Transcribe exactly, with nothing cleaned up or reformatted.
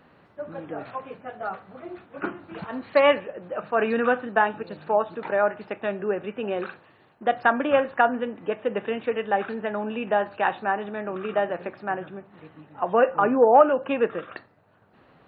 So, but, uh, okay, Sardar, wouldn't, wouldn't it be unfair for a universal bank which is forced to priority sector and do everything else, that somebody else comes and gets a differentiated license and only does cash management, only does F X management? Are, are you all okay with it?